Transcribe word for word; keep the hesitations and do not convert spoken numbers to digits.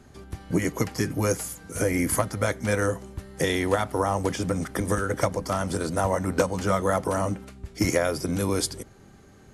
We equipped it with a front-to-back mirror, a wraparound which has been converted a couple times. It is now our new double jog wraparound. He has the newest